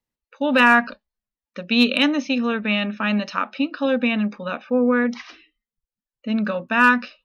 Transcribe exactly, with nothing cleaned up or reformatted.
pull back the B and the C color band, find the top pink color band and pull that forward. Then go back